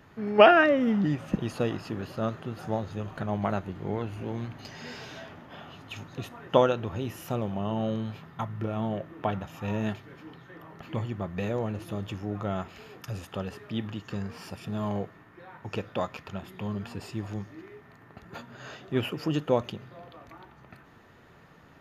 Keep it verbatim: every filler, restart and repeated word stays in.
Mas é isso aí, Silvio Santos. Vamos ver um canal maravilhoso. História do rei Salomão, Abraão, pai da fé, Torre de Babel. Olha só, divulga as histórias bíblicas. Afinal, o que é toque? Transtorno obsessivo. Eu sofro de toque.